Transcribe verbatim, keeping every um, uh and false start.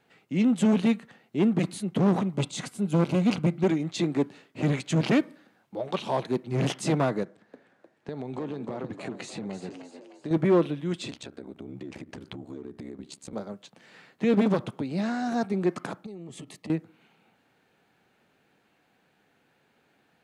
Энэ зүйлийг энэ бичсэн түүхэнд бичигдсэн зүйлийг л бид нэр эн чинь ингээд хэрэгжүүлээд Монгол хоол гэд нэрлэлсэн юм а гэд. Тэ Mongolian barbecue гэсэн юм а гэд. Тэгээ би бол юу ч хэлж чадаагүй дүндээ хэлэхэд тэр түүхээрээ тэгээ бичсэн байгаа юм чинь. Тэгээ би бодохгүй яагаад ингээд гадны хүмүүсүүд те